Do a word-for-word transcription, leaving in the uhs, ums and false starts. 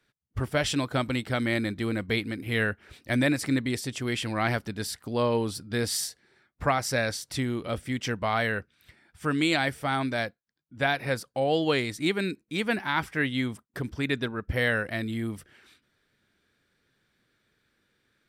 professional company come in and do an abatement here, and then it's going to be a situation where I have to disclose this process to a future buyer. For me, I found that that has always, even even after you've completed the repair and you've